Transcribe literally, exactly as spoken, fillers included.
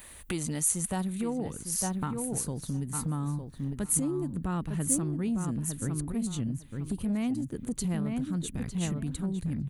Business is that of yours, is that of asked yours? the Sultan with a smile. With but seeing that the barber had some reasons for his question, he commanded that the tale of the hunchback should be told him.